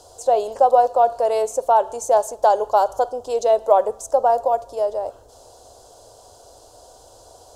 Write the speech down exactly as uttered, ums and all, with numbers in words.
Israel का boycott करें, सफारती सियासी ताल्लुकात ख़त्म किए जाएँ, प्रोडक्ट्स का बॉयकॉट किया जाए।